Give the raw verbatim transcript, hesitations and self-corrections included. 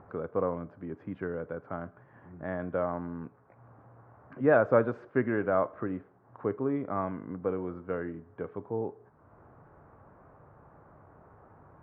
because I thought I wanted to be a teacher at that time. Mm-hmm. And um, yeah, so I just figured it out pretty quickly, um, but it was very difficult.